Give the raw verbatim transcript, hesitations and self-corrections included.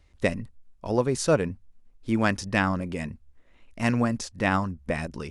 Then, all of a sudden, he went down again, and went down badly.